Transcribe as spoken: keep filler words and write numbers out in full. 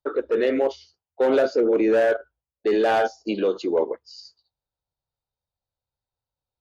que tenemos con la seguridad de las y los chihuahuenses.